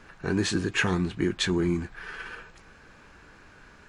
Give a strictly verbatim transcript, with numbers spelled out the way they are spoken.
and this is the trans between